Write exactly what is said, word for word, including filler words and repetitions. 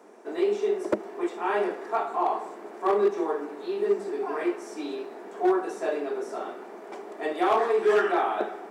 The nations which I have cut off from the Jordan, even to the great sea, toward the setting of the sun. And Yahweh your God